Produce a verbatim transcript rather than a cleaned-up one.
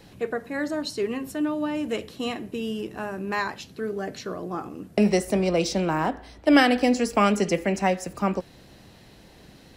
It prepares our students in a way that can't be uh, matched through lecture alone. In this simulation lab, the mannequins respond to different types of complications.